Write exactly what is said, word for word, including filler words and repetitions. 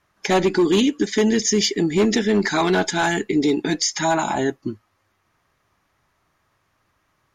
Kategorie befindet sich im hinteren Kaunertal in den Ötztaler Alpen.